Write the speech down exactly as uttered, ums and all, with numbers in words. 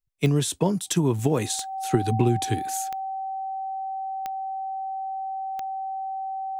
in response to a voice through the Bluetooth.